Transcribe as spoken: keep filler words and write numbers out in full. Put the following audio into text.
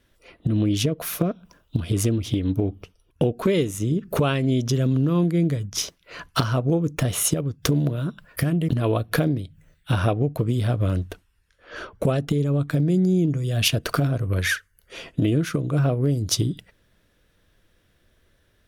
nimwija kufa muheze muhimbuke. Okwezi kwanyigira munonga engagi ahabwo butasya butumwa kandi na wakame ahabwo kubiha abantu. Kwatera wakame nyindo yashatuka harubaju. Niyo shonga habwenki